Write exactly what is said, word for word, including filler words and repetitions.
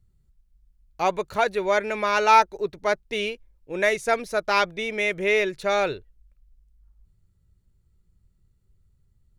अबखज़ वर्णमालाक उत्पत्ति उन्नैसम शताब्दीमे भेल छल।